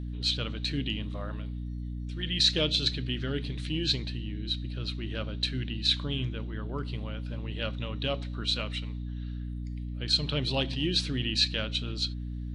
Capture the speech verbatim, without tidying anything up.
instead of a two D environment. three D sketches can be very confusing to use because we have a two D screen that we are working with and we have no depth perception. I sometimes like to use three D sketches